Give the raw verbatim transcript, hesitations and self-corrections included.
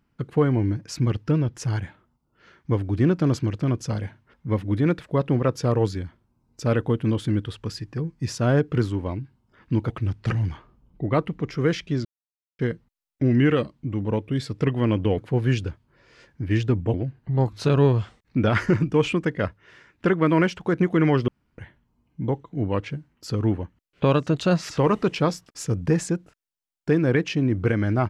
Какво имаме? Смъртта на царя. В годината на смъртта на царя, в годината, в която умря цар Озия, царя, който носи името Спасител, Исаия е призован, но как на трона. Когато по-човешки изглежда, умира доброто и се тръгва надолу, какво вижда? Вижда Бог. Бог царува. Да, точно така. Тръгва едно нещо, което никой не може да умре. Бог обаче царува. Втората част? Втората част са десет тъй наречени бремена,